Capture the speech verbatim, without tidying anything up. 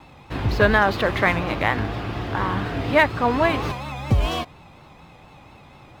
So now I start training again. Uh, yeah, can't wait.